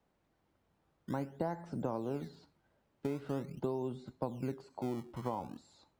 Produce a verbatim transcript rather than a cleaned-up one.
My tax dollars pay for those public school proms.